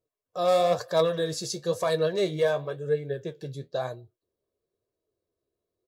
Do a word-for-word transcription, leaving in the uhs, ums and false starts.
Uh, kalau dari sisi ke finalnya, ya Madura United kejutan.